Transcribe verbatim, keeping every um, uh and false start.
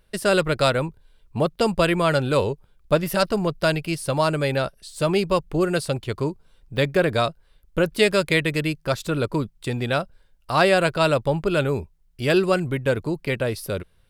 ఆదేశాల ప్రకారం మొత్తం పరిమాణంలో పది శాతం మొత్తానికి సమానమైన సమీప పూర్ణ సంఖ్యకు దగ్గరగా ప్రత్యేక కేటగిరీ కస్టర్లకు చెందిన ఆయా రకాల పంపులను ఎల్ వన్ బిడ్డర్కు కేటాయిస్తారు.